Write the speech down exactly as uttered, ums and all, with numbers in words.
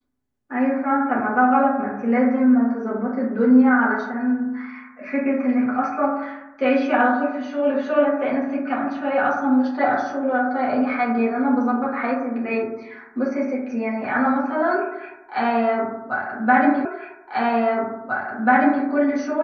ايوه فعلا. طب ما ده غلط، ما انت لازم تظبطي الدنيا علشان فكرة انك اصلا تعيشي على طول في الشغل في شغل، هتلاقي نفسك كمان شوية اصلا مش طايقة الشغل ولا طايقة اي حاجة. يعني انا بظبط حياتي ازاي؟ بصي يا ستي، يعني انا مثلا آه ب- برمي آه ب- برمي كل شغل